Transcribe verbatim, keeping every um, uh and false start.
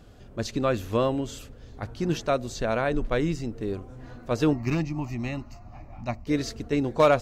mas que nós vamos, aqui no estado do Ceará e no país inteiro, fazer um grande movimento daqueles que têm no coração